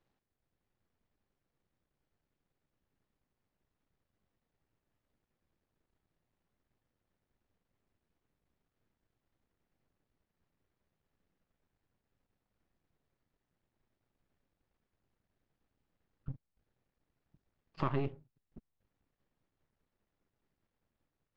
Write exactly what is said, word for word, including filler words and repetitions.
صحيح.